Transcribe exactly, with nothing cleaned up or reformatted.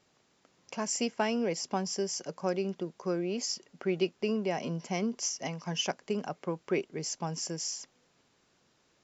classifying responses according to queries, predicting their intents and constructing appropriate responses.